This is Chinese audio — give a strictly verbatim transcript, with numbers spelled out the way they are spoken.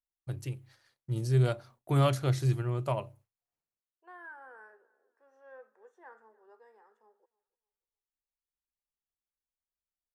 很近，你这个公交车十几分钟就到了。那就是不是阳澄湖的跟阳澄湖。